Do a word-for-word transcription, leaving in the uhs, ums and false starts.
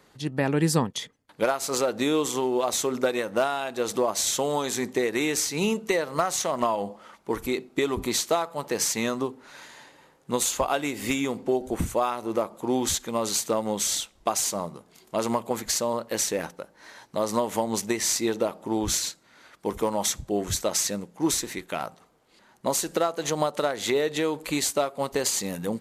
de Belo Horizonte. Graças a Deus, a solidariedade, as doações, o interesse internacional, porque pelo que está acontecendo, nos alivia um pouco o fardo da cruz que nós estamos passando. Mas uma convicção é certa, nós não vamos descer da cruz, porque o nosso povo está sendo crucificado. Não se trata de uma tragédia o que está acontecendo, é um